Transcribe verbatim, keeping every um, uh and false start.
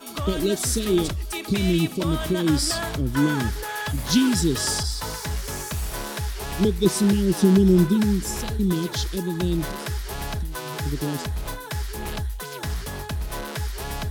but let's say it coming from a place of love. Jesus with the Samaritan woman didn't say much other than